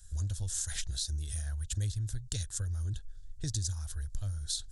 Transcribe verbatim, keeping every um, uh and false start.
wonderful freshness in the air which made him forget for a moment his desire for repose.